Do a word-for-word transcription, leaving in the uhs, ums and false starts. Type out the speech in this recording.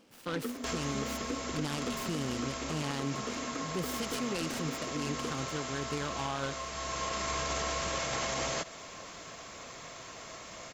First Kings nineteen and the situations that we encounter where there are